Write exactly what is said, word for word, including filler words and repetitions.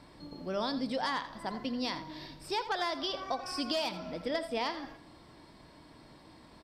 Golongan tujuh A sampingnya. Siapa lagi? Oksigen. Udah jelas ya.